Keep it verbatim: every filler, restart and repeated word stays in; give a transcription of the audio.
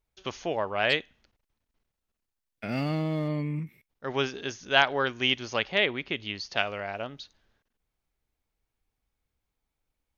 before, right? Um. Or was is that where Lead was like, hey, we could use Tyler Adams?